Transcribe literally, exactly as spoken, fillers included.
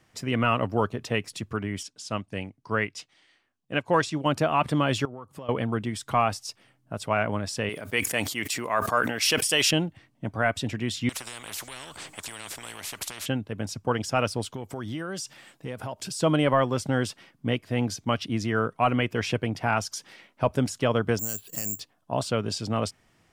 to the amount of work it takes to produce something great. And of course, you want to optimize your workflow and reduce costs. That's why I want to say a big thank you to our partner, ShipStation, and perhaps introduce you to them as well. If you're not familiar with ShipStation, they've been supporting Side Hustle School for years. They have helped so many of our listeners make things much easier, automate their shipping tasks, help them scale their business. And also, this is not a